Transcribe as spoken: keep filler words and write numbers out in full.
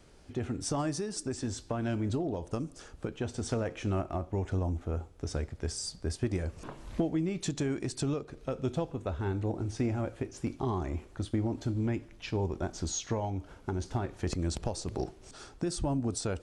Different sizes. This is by no means all of them, but just a selection I, I brought along for the sake of this, this video. What we need to do is to look at the top of the handle and see how it fits the eye, because we want to make sure that that's as strong and as tight fitting as possible. This one would certainly